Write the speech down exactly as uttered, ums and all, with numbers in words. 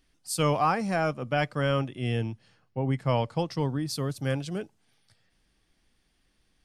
So I have a background in what we call cultural resource management.